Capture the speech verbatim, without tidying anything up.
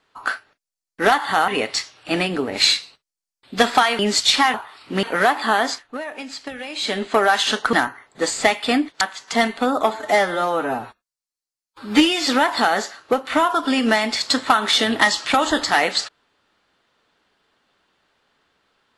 Rath in English. The five means chariot mean rathas were inspiration for Rashtrakuta, the second at the temple of Ellora. These rathas were probably meant to function as prototypes